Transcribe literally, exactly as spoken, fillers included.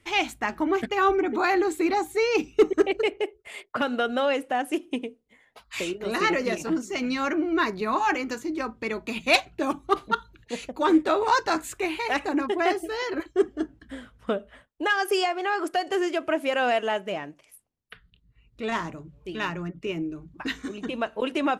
es esta? ¿Cómo este hombre puede lucir así? Cuando no está así. Claro, ya es un señor mayor, entonces yo, ¿pero qué es esto? ¿Cuánto Botox? ¿Qué es esto? No puede ser. No, sí, a mí no me gustó, entonces yo prefiero ver las de antes. Claro, sí. Claro, entiendo. Va, última, última